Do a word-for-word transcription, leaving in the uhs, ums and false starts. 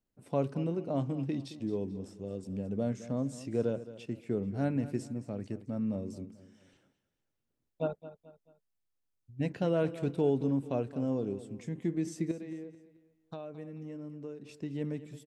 Farkındalık anında içiliyor olması lazım. Yani ben şu an sigara çekiyorum. Her nefesini fark etmen lazım. Ne kadar kötü olduğunun farkına varıyorsun. Çünkü bir sigarayı kahvenin yanında, işte yemek